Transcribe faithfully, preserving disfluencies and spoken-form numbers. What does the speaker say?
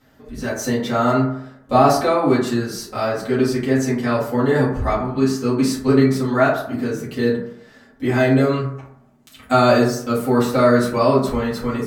He's at Saint John Bosco, which is uh, as good as it gets in California. He'll probably still be splitting some reps because the kid behind him uh, is a four-star as well, a twenty twenty